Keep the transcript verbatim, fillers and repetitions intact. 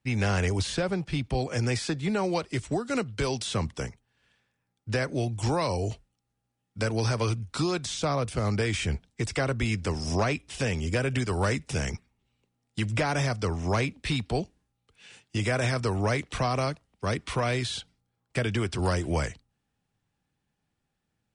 eighty-nine. It was seven people, and they said, you know what? If we're going to build something that will grow, that will have a good, solid foundation, it's got to be the right thing. You got to do the right thing. You've got to have the right people. You got to have the right product, right price. Got to do it the right way.